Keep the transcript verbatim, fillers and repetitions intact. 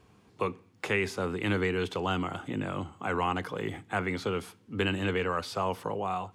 case of the innovator's dilemma, you know, ironically, having sort of been an innovator ourselves for a while.